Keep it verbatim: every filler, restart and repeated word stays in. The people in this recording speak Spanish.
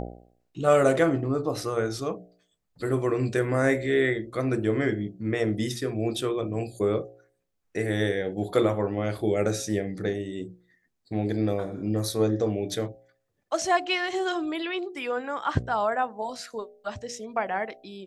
La verdad que a mí no me pasó eso, pero por un tema de que cuando yo me, vi- me envicio mucho con un juego, eh, busco la forma de jugar siempre y como que no, no suelto mucho. O sea que desde dos mil veintiuno hasta ahora vos jugaste sin parar y